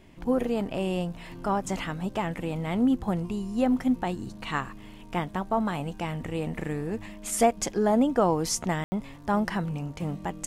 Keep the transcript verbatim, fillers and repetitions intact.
ผู้เรียนเองก็จะทำให้การเรียนนั้นมีผลดีเยี่ยมขึ้นไปอีกค่ะการตั้งเป้าหมายในการเรียนหรือ set learning goals นั้นต้องคำนึงถึงปัจ